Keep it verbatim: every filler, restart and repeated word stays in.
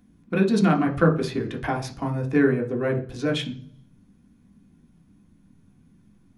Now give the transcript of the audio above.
But it is not my purpose here to pass upon the theory of the right of possession.